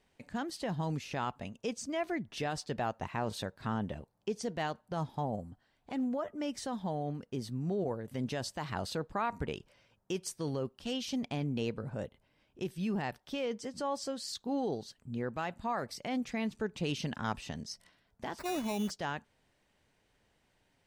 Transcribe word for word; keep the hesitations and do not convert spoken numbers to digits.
When it comes to home shopping, it's never just about the house or condo. It's about the home. And what makes a home is more than just the house or property. It's the location and neighborhood. If you have kids, it's also schools, nearby parks, and transportation options. That's why Homes dot com